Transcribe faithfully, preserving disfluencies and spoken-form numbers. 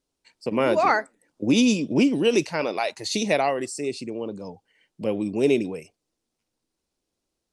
So mind you, you we we really kind of like, because she had already said she didn't want to go, but we went anyway.